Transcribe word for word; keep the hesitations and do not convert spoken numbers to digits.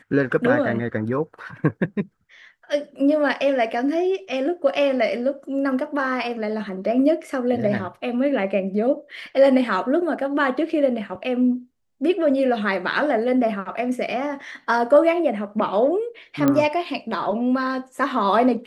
Lên cấp Đúng ba càng rồi. ngày càng dốt. Ờ, nhưng mà em lại cảm thấy em lúc của em là lúc năm cấp ba em lại là hoành tráng nhất, xong lên đại Yeah. học em mới lại càng dốt. Em lên đại học, lúc mà cấp ba trước khi lên đại học em biết bao nhiêu là hoài bão là lên đại học em sẽ ờ, cố gắng giành học bổng, tham Ừ. gia các hoạt động ờ, xã hội này